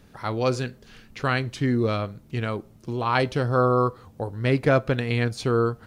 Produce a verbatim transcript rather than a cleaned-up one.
I wasn't trying to, um, you know, lie to her or make up an answer